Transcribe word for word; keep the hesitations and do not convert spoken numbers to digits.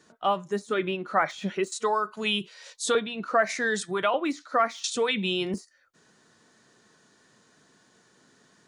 of the soybean crush. Historically, soybean crushers would always crush soybeans